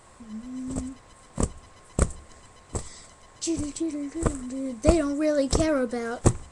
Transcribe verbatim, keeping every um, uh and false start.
They don't really care about